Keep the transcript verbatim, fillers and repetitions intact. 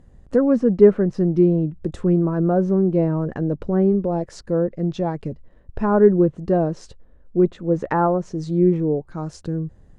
There was a difference indeed between my muslin gown and the plain black skirt and jacket, powdered with dust, which was Alice's usual costume.